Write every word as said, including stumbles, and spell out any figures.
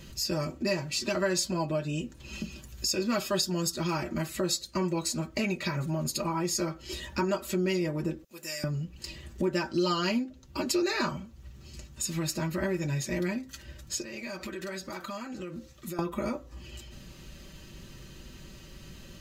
So yeah, she's got a very small body. So it's my first Monster High, my first unboxing of any kind of Monster High. So I'm not familiar with it, with the, um, with that line until now. That's the first time for everything I say, right? So there you go. Put the dress back on, a little Velcro.